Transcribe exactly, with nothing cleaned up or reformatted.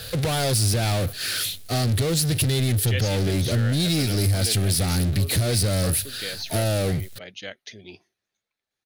Biles is out, um, goes to the Canadian Football League, immediately has to resign because of uh, by Jack Tooney.